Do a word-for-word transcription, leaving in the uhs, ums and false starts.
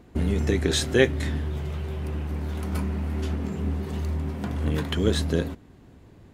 And you take a stick and you twist it